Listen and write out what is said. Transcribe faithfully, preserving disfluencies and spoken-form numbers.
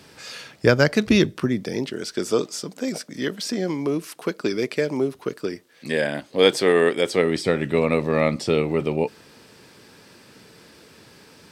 Yeah, that could be pretty dangerous because some things, you ever see them move quickly? They can move quickly. Yeah, well, that's where that's why we started going over onto where the